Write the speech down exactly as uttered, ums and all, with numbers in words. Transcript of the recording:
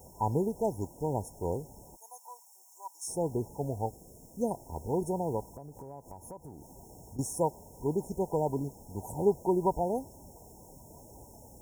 আমেৰিকা যুক্তৰাষ্ট্ৰৰ কেনেকৈ তৃতীয় বিশ্বৰ দেশসমূহক ইয়াৰ আৱৰ্জনা ৰপ্তানি কৰাৰ পাছতো বিশ্বক প্ৰদূষিত কৰা বুলি দোষাৰোপ কৰিব পাৰে?